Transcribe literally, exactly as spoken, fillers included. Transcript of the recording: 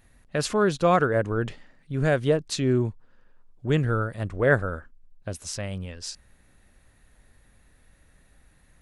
As for his daughter, Edward, you have yet to win her and wear her, as the saying is.